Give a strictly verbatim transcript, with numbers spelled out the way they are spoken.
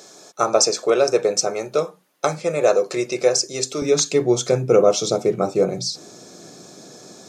Ambas escuelas de pensamiento han generado críticas y estudios que buscan probar sus afirmaciones.